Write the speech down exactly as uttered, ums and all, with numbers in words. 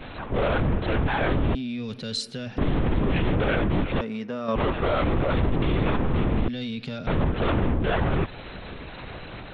وتستحي فإذا رفعت إليك